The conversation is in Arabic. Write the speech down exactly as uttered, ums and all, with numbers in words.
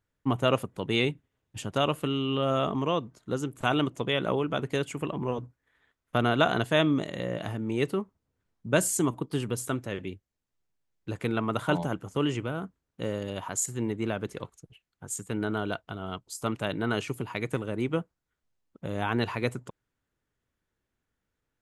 ما تعرف الطبيعي مش هتعرف الأمراض. لازم تتعلم الطبيعي الأول، بعد كده تشوف الأمراض. فأنا لا، أنا فاهم آه، أهميته، بس ما كنتش بستمتع بيه. لكن لما دخلت اه. على الباثولوجي بقى، آه، حسيت إن دي لعبتي أكتر. حسيت إن أنا لا، أنا مستمتع إن أنا أشوف الحاجات الغريبة آه، عن الحاجات